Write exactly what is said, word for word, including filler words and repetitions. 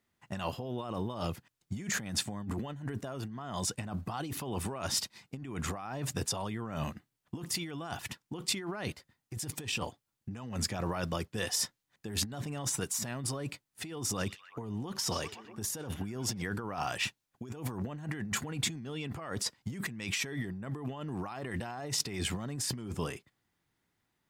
and a whole lot of love, you transformed one hundred thousand miles and a body full of rust into a drive that's all your own. Look to your left. Look to your right. It's official. No one's got a ride like this. There's nothing else that sounds like, feels like, or looks like the set of wheels in your garage. With over one hundred twenty-two million parts, you can make sure your number one ride or die stays running smoothly.